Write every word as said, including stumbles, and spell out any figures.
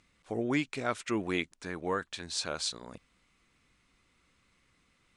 For week after week they worked incessantly.